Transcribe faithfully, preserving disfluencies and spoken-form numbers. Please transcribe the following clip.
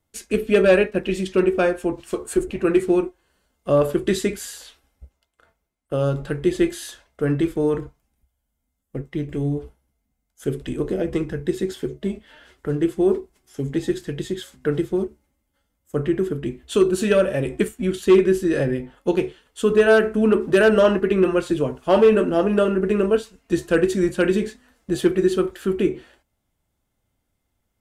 if we have added thirty-six, twenty-five, fifty, twenty-four, uh, fifty-six, uh, thirty-six, twenty-four, forty-two, fifty. Okay, I think thirty-six, fifty, twenty-four, fifty-six, thirty-six, twenty-four, forty-two, fifty. So this is your array. If you say this is array, okay. So there are two. There are non-repeating numbers. Is what? How many? How many non-repeating numbers? This thirty-six, this thirty-six, this fifty, this fifty.